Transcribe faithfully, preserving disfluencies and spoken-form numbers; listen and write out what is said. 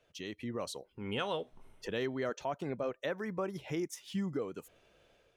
J P Russell. Yellow. Today we are talking about Everybody Hates Hugo, the